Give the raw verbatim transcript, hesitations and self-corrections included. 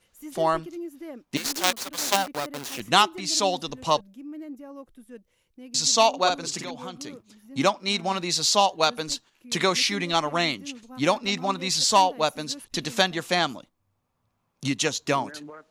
form, these types of assault weapons should not be sold to the public. These assault weapons to go hunting. You don't need one of these assault weapons to go shooting on a range. You don't need one of these assault weapons to defend your family. You just don't.